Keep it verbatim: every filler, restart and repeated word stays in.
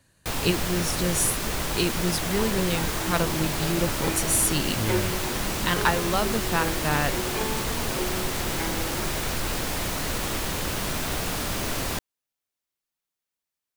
It was just, it was really, really incredibly beautiful to see. Yeah. And I love the fact that